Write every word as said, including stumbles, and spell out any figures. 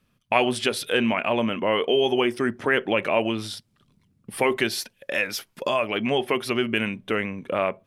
I was just in my element, bro. All the way through prep, like I was focused as fuck, like more focused I've ever been in during uh,